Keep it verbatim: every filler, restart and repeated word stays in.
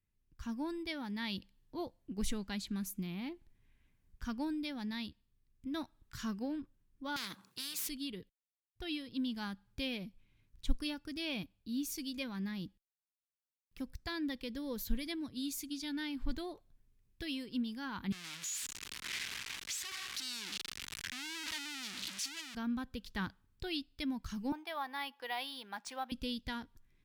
過言ではないをご紹介しますね。過言ではないの過言は言い過ぎるという意味があって、直訳で言い過ぎではない、極端だけどそれでも言い過ぎじゃないほどという意味があります。さっき国のためにいちねん頑張ってきたと言っても過言ではないくらい待ちわびていた